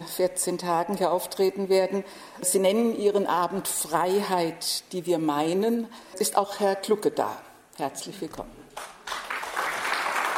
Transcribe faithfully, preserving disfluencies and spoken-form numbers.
vierzehn Tagen hier auftreten werden. Sie nennen Ihren Abend Freiheit, die wir meinen. Es ist auch Herr Glucke da. Herzlich willkommen.